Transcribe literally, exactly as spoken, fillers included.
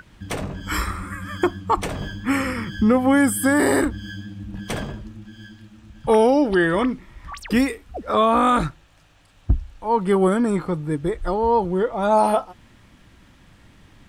¡No puede ser! ¡Oh, weón! ¿Qué? ¡Ah! ¡Oh, qué weón, hijos de pe... ¡Oh, weón! ¡Ah!